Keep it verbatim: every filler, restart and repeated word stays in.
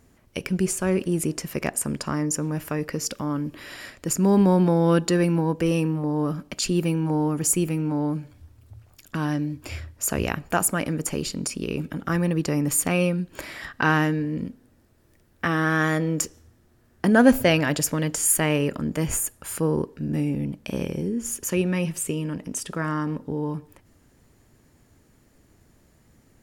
It can be so easy to forget sometimes when we're focused on this more, more, more, doing more, being more, achieving more, receiving more. Um, so yeah, that's my invitation to you. And I'm going to be doing the same. Um, and another thing I just wanted to say on this full moon is, so you may have seen on Instagram or